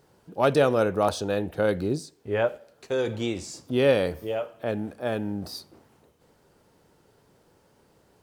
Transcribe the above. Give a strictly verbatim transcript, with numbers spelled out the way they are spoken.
I downloaded Russian and Kyrgyz. Yep, Kyrgyz. Yeah. Yep. And and